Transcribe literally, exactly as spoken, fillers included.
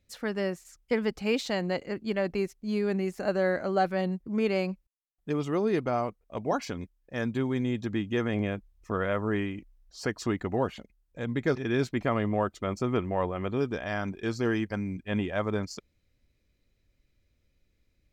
for this invitation that, you know, these you and these other eleven meeting? It was really about abortion, and do we need to be giving it for every six-week abortion? And because it is becoming more expensive and more limited, and is there even any evidence